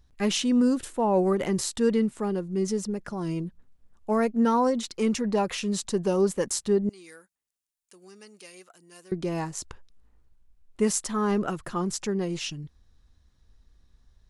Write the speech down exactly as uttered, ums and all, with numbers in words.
As she moved forward and stood in front of Missus McLean, or acknowledged introductions to those that stood near, the women gave another gasp, this time of consternation.